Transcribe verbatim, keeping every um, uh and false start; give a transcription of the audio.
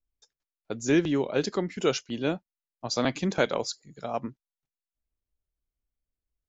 hat Silvio alte Computerspiele aus seiner Kindheit ausgegraben.